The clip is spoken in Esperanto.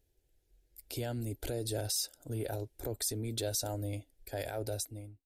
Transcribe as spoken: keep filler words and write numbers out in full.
Kiam ni preĝas, li alproksimiĝas al ni, kaj aŭdas nin.